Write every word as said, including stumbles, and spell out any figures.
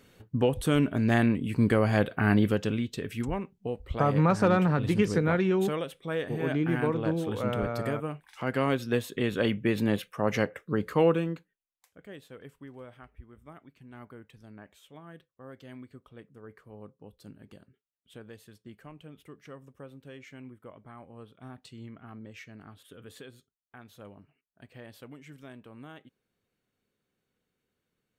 button, and then you can go ahead and either delete it if you want or play it and listen to it. So let's play it here and let's listen to it together. Hi guys, this is a business project recording. Okay, so if we were happy with that, we can now go to the next slide, where again we could click the record button again. So this is the content structure of the presentation. We've got about us, our team, our mission, our services, and so on. Okay, so once you've then done that,